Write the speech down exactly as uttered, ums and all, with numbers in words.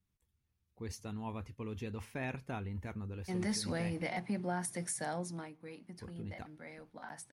Questa nuova tipologia d'offerta all'interno delle soluzioni tecniche. In this way, the epiblast cells migrate between the embryoblast